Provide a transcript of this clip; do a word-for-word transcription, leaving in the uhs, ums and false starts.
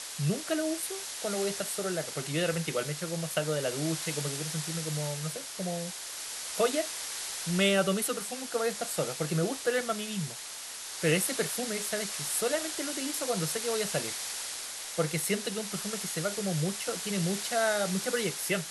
Nunca lo uso cuando voy a estar solo en la casa. Porque yo de repente igual me echo como salgo de la ducha y como que quiero sentirme como, no sé, como joya. Me atomizo perfume que voy a estar solo. Porque me gusta olerme a mí mismo. Pero ese perfume, sabes que solamente lo utilizo cuando sé que voy a salir. Porque siento que es un perfume que se va como mucho, tiene mucha mucha proyección.